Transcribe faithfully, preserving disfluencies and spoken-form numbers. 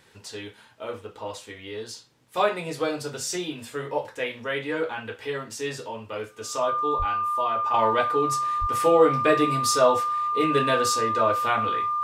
to over the past few years. Finding his way onto the scene through Octane Radio and appearances on both Disciple and Firepower Records before embedding himself in the Never Say Die family.